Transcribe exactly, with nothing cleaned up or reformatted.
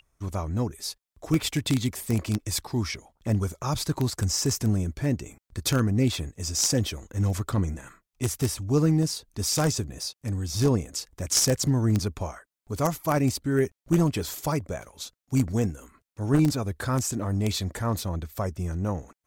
without notice. Quick strategic thinking is crucial, and with obstacles consistently impending, determination is essential in overcoming them. It's this willingness, decisiveness, and resilience that sets Marines apart. With our fighting spirit, we don't just fight battles, we win them. Marines are the constant our nation counts on to fight the unknown.